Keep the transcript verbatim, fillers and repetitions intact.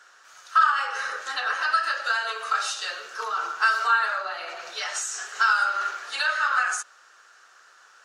Hi. I have like a burning question. Go on. Um, fire away. Yes. Um, you know how Matt